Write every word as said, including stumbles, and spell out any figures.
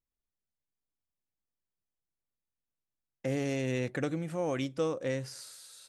Eh, creo que mi favorito es